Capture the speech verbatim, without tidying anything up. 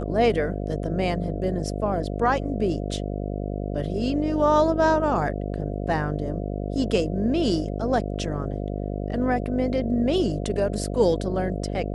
later that the man had been as far as Brighton Beach. But he knew all about art, confound him. He gave me a lecture on it, and recommended me to go to school to learn technique.